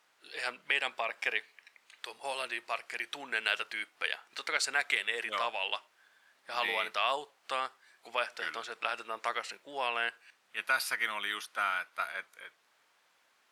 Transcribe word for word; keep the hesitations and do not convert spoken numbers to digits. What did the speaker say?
eihän meidän parkkeri, Tom Hollandin parkkeri tunne näitä tyyppejä. Totta kai se näkee ne eri Joo. tavalla ja haluaa niin. niitä auttaa, kun vaihtoehto on se, että lähetetään takaisin kuoleen. Ja tässäkin oli just tää, että et, et,